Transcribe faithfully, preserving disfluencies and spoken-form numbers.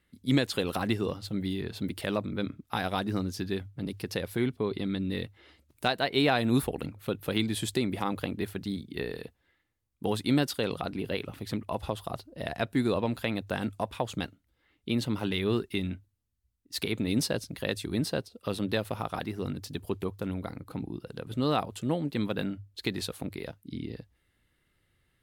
immaterielle rettigheder, som vi, som vi kalder dem, hvem ejer rettighederne til det, man ikke kan tage og føle på, jamen øh, der, der er A I en udfordring for, for hele det system, vi har omkring det, fordi øh, vores immaterielle retlige regler, for eksempel ophavsret, er, er bygget op omkring, at der er en ophavsmand, en som har lavet en skabende indsats, en kreativ indsats, og som derfor har rettighederne til det produkt, der nogle gange kommer ud af det. Hvis noget er autonomt, jamen hvordan skal det så fungere i,